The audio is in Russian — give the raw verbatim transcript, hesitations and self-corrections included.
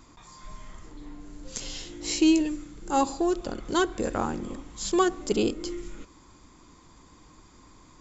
фильм охота на пиранью смотреть